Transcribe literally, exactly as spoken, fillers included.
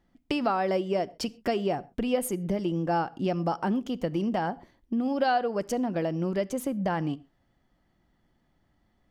ಟಿವಾಳಯ್ಯ ಚಿಕ್ಕಯ್ಯ ಪ್ರಿಯ ಸಿದ್ಧಲಿಂಗ ಎಂಬ ಅಂಕಿತದಿಂದ ನೂರಾರು ವಚನಗಳನ್ನು ರಚಿಸಿದ್ದಾನೆ.